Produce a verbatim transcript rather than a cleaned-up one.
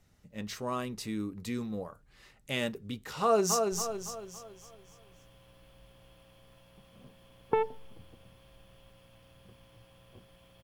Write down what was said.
and trying to do more. And because... Us, us, us, us.